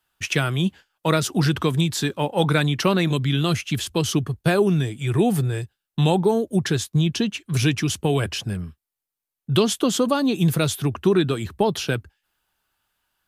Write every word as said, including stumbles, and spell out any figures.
oraz użytkownicy o ograniczonej mobilności w sposób pełny i równy mogą uczestniczyć w życiu społecznym. Dostosowanie infrastruktury do ich potrzeb